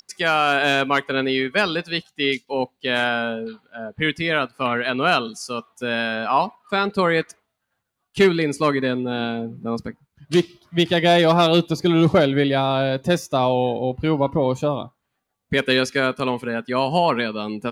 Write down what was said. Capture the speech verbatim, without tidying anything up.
eh, marknaden är ju väldigt viktig och eh, prioriterad för N H L. Så att, eh, ja, Fantorget, kul inslag i den, eh, den aspekten. Vil- vilka grejer här ute skulle du själv vilja testa och, och prova på att köra? Peter, jag ska tala om för dig att jag har redan testat